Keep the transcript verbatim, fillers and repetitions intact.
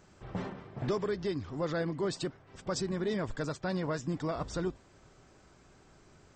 Добрый день, уважаемые гости. В последнее время в Казахстане возникла абсолютно